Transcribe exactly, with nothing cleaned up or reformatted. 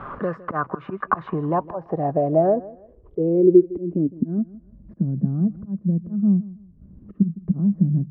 रस्त्या कुशीक आशिल्ल्या पसऱ्या वेल्यान तेल विकतें घेतना सदांच कांचवेतां हांव. शुद्ध आसना तें.